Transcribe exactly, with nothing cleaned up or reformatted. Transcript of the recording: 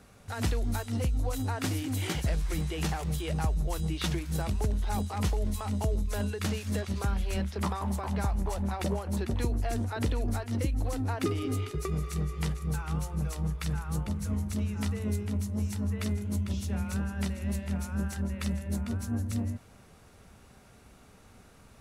I do, I take what I need. Every day out here, out on these streets, I move how I move my own melody. That's my hand to mouth. I got what I want to do. As I do, I take what I need. I don't know, I don't know. These days, these days, shining, shining, shining.